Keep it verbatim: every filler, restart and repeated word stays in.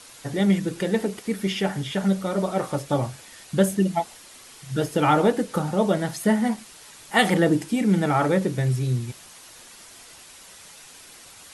هتلاقيها مش بتكلفك كتير في الشحن، الشحن الكهرباء ارخص طبعا. بس الع... بس العربيات الكهرباء نفسها اغلى بكتير من العربيات البنزين.